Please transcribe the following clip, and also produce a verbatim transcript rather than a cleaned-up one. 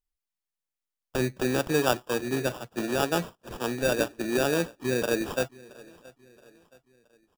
El terapia al pedir las actividades, de salir a las actividades y de realizar